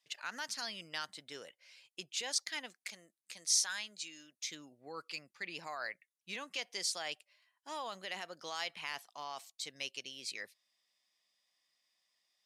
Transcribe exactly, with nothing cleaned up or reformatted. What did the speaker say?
I'm not telling you not to do it. It just kind of con- consigns you to working pretty hard. You don't get this like, oh, I'm going to have a glide path off to make it easier.